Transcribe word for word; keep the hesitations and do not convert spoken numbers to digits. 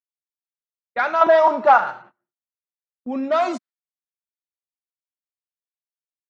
क्या नाम है उनका? उन्नीस